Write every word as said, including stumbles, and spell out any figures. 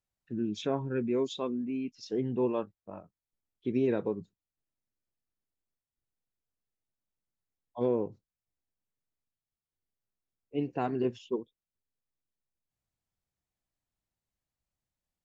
في الشهر بيوصل ل تسعين دولار، فكبيرة برضه. اه. انت عامل ايه في الشغل؟